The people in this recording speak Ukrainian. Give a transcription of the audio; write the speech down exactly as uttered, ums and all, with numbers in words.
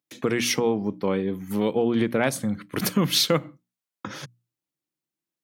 перейшов у той, в All Elite Wrestling, про те, що